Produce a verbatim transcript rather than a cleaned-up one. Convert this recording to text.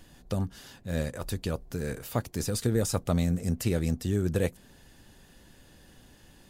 Utan, eh, jag tycker att eh, faktiskt, jag skulle vilja sätta mig i en, en tv-intervju direkt.